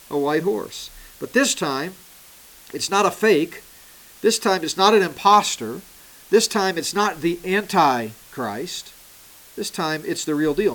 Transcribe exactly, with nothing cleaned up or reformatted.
a white horse. But this time, it's not a fake. This time, it's not an imposter. This time, it's not the Antichrist. This time, it's the real deal.